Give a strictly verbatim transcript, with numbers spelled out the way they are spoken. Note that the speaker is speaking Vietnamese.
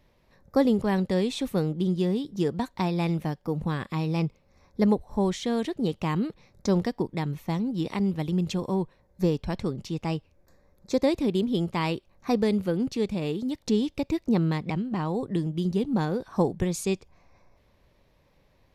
có liên quan tới số phận biên giới giữa Bắc Ireland và Cộng hòa Ireland, là một hồ sơ rất nhạy cảm trong các cuộc đàm phán giữa Anh và Liên minh châu Âu về thỏa thuận chia tay. Cho tới thời điểm hiện tại, hai bên vẫn chưa thể nhất trí cách thức nhằm mà đảm bảo đường biên giới mở hậu Brexit.